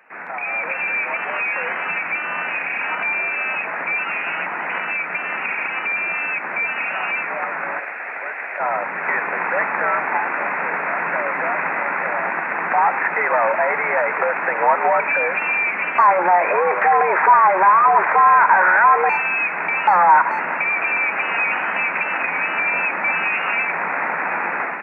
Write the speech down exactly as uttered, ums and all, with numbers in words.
Fox Kilo eighty-eight, listing one one two. Five Italy, five Alpha, Romeo.